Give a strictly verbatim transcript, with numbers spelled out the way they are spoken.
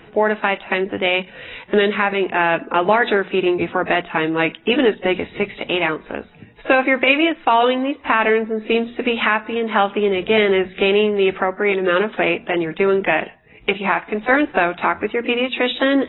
four to five times a day, and then having a, a larger feeding before bedtime, like even as big as six to eight ounces. So if your baby is following these patterns and seems to be happy and healthy and, again, is gaining the appropriate amount of weight, then you're doing good. If you have concerns, though, talk with your pediatrician